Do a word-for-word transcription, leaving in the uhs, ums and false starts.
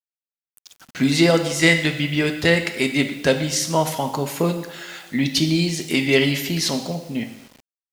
Plusieurs dizaines de bibliothèques et d'établissements francophones l'utilisent et vérifient son contenu.